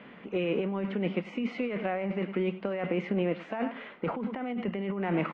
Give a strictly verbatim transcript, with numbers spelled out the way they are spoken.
eh, hemos hecho un ejercicio y a través del proyecto de A P S Universal de justamente tener una mejor